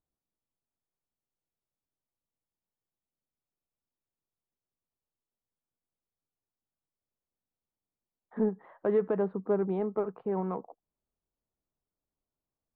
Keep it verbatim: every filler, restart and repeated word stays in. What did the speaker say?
Oye, pero súper bien porque uno,